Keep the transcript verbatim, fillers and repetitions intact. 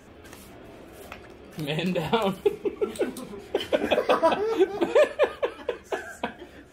Man down.